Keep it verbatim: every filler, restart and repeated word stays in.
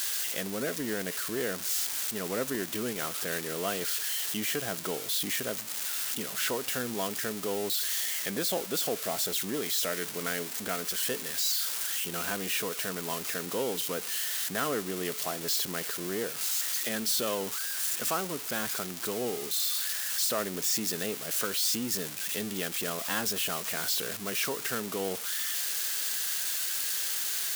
And whenever you're in a career, you know, whatever you're doing out there in your life, you should have goals. You should have, you know, short-term, long-term goals. And this whole this whole process really started when I got into fitness, you know, having short-term and long-term goals. But now I really apply this to my career. And so if I look back on goals, starting with season eight, my first season in the M P L as a shoutcaster, my short-term goal